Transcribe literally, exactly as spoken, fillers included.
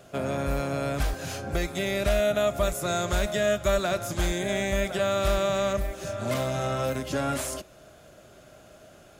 بگیره نفسم اگه غلط میگم هر کس